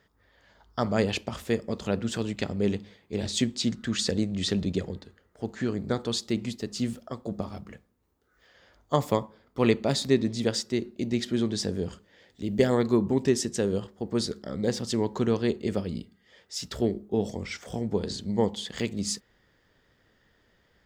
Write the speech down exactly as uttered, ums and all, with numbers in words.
Un mariage parfait entre la douceur du caramel et la subtile touche saline du sel de Guérande procure une intensité gustative incomparable. Enfin, pour les passionnés de diversité et d'explosion de saveurs, les berlingots Bonté sept saveurs proposent un assortiment coloré et varié. Citron, orange, framboise, menthe, réglisse.